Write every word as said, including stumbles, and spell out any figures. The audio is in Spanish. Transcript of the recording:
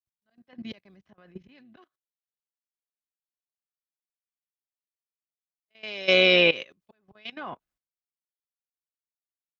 No entendía qué me estaba diciendo. Eh, pues bueno.